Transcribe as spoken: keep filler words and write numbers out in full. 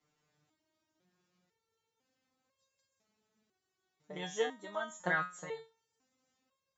Режим демонстрации.